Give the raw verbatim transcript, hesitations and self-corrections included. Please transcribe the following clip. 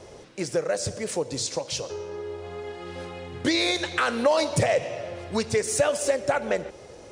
is the recipe for destruction. Being anointed with a self-centered mentality